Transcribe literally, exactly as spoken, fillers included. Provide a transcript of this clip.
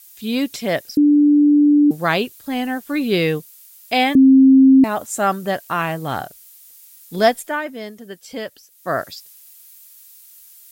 few tips, right planner for you, and out some that I love. Let's dive into the tips first.